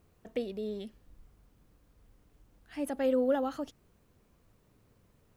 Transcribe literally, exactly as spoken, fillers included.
ปกติดีใครจะไปรู้ล่ะว่าเขา